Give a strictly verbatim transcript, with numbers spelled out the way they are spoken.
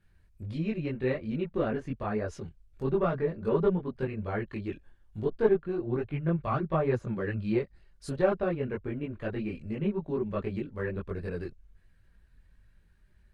கீர் என்ற இனிப்பு அரிசி பாயாசம் பொதுவாக கௌதம புத்தரின் வாழ்க்கையில் புத்தருக்கு ஒரு கிண்ணம் பால் பாயாசம் வழங்கிய சுஜாதா என்ற பெண்ணின் கதையை நினைவு கூறும் வகையில் வழங்கப்படுகிறது.